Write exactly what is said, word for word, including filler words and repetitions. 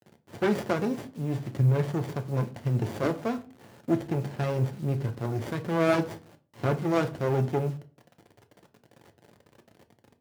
Three studies used the commercial supplement Pendisulfra, which contains mucopolysaccharides, hydrolyzed collagen,